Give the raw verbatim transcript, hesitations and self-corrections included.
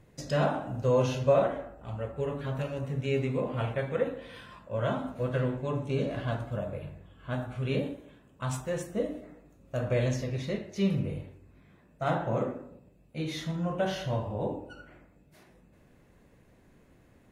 টা দশ বার আমরা পুরো খাতার মধ্যে দিয়ে দিব হালকা করে। ওরা ওটার উপর দিয়ে হাত ঘোরাবে, হাত ঘুরিয়ে আস্তে আস্তে তার ব্যালেন্সটাকে সে চিনবে। তারপর এই শূন্যটা সহ